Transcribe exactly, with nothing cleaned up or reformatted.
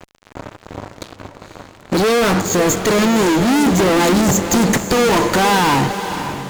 Реакция страны видела из ТикТока.